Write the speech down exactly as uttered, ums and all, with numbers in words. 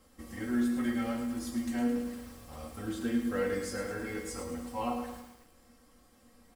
The theater is putting on this weekend, uh, Thursday, Friday, Saturday at seven o'clock.